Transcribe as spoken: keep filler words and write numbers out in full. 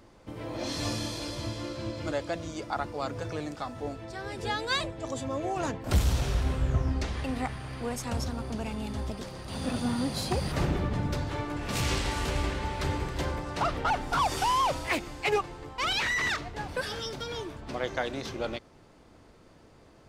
Mereka diarak warga keliling kampung. Jangan-jangan Joko sama Wulan. Indra, gue salah sama keberanian lo tadi. Bener banget sih. Ah, ah, ah, ah. Eh, Edo! Eh! Tolong, tolong! Mereka ini sudah naik.